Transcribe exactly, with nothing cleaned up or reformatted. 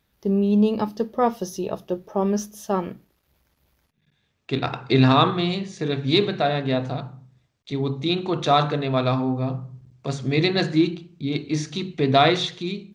The meaning of the prophecy of the promised son. कि इल्हाम में सिर्फ ये बताया गया था कि वो तीन को चार करने वाला होगा, बस मेरे नज़दीक ये इसकी पैदाइश की